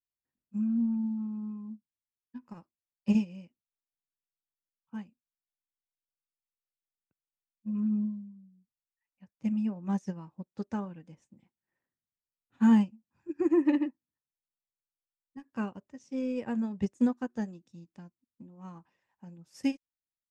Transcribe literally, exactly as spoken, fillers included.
うーん。なんかええええ。はい。うーん。やってみよう、まずはホットタオルですね。はい。なんか私、あの、別の方に聞いたのは、あの、すい